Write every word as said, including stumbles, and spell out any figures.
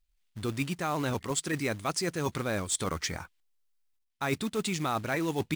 do digitálneho prostredia dvadsiateho prvého storočia. Aj tu totiž má Braillovo